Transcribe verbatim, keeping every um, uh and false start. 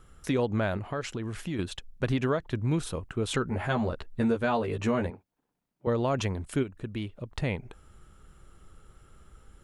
The old man harshly refused, but he directed Musso to a certain hamlet in the valley adjoining, where lodging and food could be obtained.